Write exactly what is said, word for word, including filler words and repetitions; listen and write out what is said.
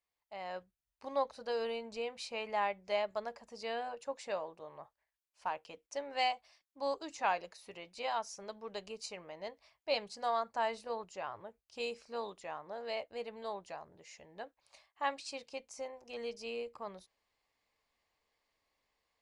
Ee, Bu noktada öğreneceğim şeylerde bana katacağı çok şey olduğunu fark ettim ve bu üç aylık süreci aslında burada geçirmenin benim için avantajlı olacağını, keyifli olacağını ve verimli olacağını düşündüm. Hem şirketin geleceği konusunda